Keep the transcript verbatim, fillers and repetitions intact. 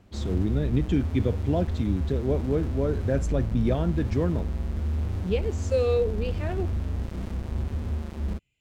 So we need to give a plug to you. To what, what, what? That's like beyond the journal. Yes, so we have